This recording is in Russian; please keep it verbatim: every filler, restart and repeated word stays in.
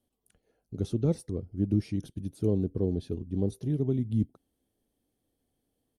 Государства, ведущие экспедиционный промысел, демонстрировали гибкость.